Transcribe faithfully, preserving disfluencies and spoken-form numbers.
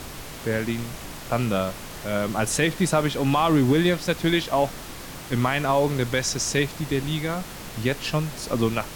Berlin Thunder. Ähm, als Safeties habe ich Omari Williams natürlich, auch in meinen Augen der beste Safety der Liga. Jetzt schon, also nach